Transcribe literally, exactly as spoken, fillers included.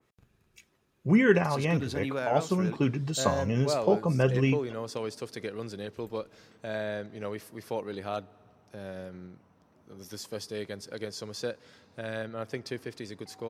Weird Al Yankovic also else, really. included the song um, in his well, polka medley. April, you know, it's always tough to get runs in April, but um, you know, we we fought really hard. Um, it was this first day against against Somerset, um, and I think two fifty is a good score.